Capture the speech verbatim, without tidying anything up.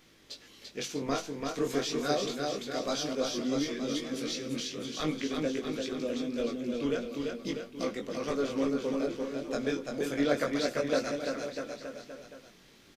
és format professionals capaços d'assolir les professions amb criteri professionalment de la cultura i, el que per nosaltres és molt important, també oferir la capacitat d'adaptar.